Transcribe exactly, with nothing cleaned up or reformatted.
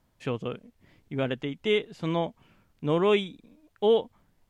症と言われていて、その呪いを